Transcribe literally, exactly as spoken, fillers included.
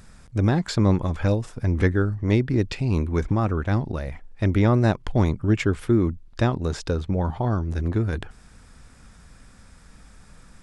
The maximum of health and vigor may be attained with moderate outlay, and beyond that point richer food doubtless does more harm than good.